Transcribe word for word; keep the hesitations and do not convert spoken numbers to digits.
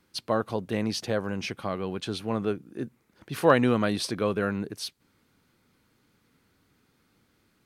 this bar called Danny's Tavern in Chicago, which is one of the... It, before I knew him, I used to go there, and it's